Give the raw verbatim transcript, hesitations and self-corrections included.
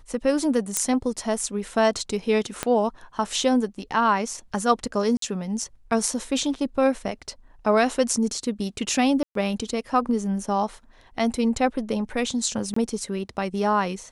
Supposing that the simple tests referred to heretofore have shown that the eyes, as optical instruments, are sufficiently perfect, our efforts need to be to train the brain to take cognizance of and to interpret the impressions transmitted to it by the eyes.